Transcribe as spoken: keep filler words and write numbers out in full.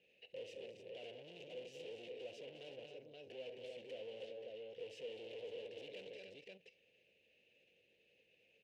es, es, para mí es el placer más, más, más gratificador, es el gratificante.